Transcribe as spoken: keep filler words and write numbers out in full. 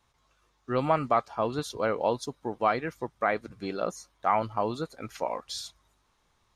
Roman bathhouses were also provided for private villas, townhouses and forts.